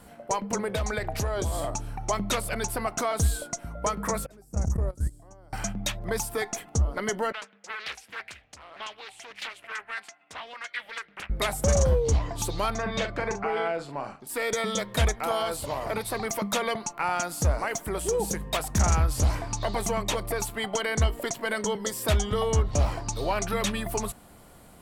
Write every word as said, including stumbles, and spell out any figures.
One pull me down my leg drawers. One cuss anytime I cuss. One cross anytime I cross. Mystic, now me brother. My words so transparent. I wanna evil like plastic. So man don't look at the eyes, man. Say they look at the cause. Anytime if I call them answer. My flow so sick past cancer. Rappers want contest me, but they not fit me, then go miss a load. The one drop me from